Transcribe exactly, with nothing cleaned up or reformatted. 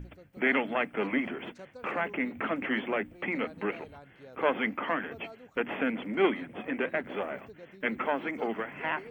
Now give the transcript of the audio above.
They don't like the leaders, cracking countries like peanut brittle, causing carnage that sends millions into exile, and causing over half